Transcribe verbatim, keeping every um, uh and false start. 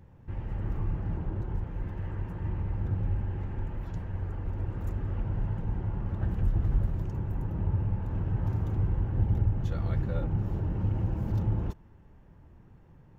High curb.